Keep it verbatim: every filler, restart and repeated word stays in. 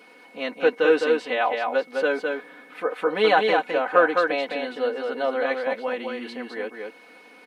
and put those in cows. But so, so for, for me, I think uh, herd expansion is, a, is another excellent way to use embryo.